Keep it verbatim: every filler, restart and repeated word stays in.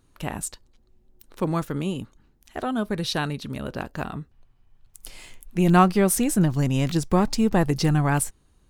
cast. For more from me, head on over to shani jamila dot com. The inaugural season of Lineage is brought to you by the generosity